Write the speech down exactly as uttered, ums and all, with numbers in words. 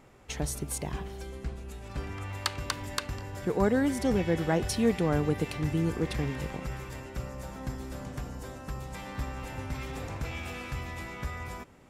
trusted staff. Your order is delivered right to your door with a convenient return label.